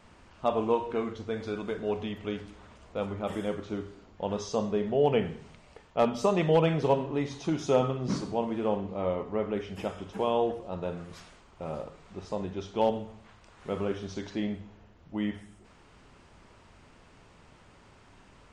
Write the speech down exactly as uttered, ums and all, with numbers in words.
have a look, go into things a little bit more deeply than we have been able to on a Sunday morning. Um, Sunday mornings on at least two sermons. One we did on uh, Revelation chapter twelve, and then uh, the Sunday just gone, Revelation sixteen. We've